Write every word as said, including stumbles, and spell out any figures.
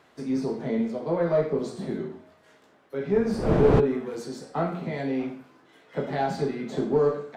easel paintings, although I like those too. But his ability was his uncanny capacity to work